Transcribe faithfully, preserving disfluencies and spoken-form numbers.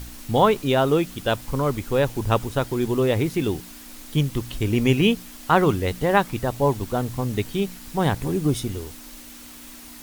মই ইয়ালৈ কিতাপখনৰ বিষয়ে সোধা-পোছা কৰিবলৈ আহিছিলোঁ, কিন্তু খেলিমেলি আৰু লেতেৰা কিতাপৰ দোকানখন দেখি মই আঁতৰি গৈছিলোঁ।